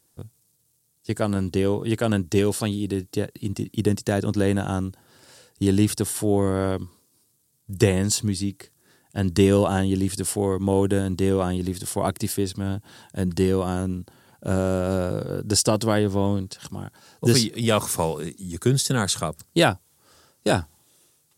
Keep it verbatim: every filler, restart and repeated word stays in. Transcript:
Je kan een deel, je kan een deel van je identiteit ontlenen aan je liefde voor dance, muziek. Een deel aan je liefde voor mode. Een deel aan je liefde voor activisme. Een deel aan uh, de stad waar je woont. Zeg maar. Of dus, in jouw geval je kunstenaarschap. Ja, ja.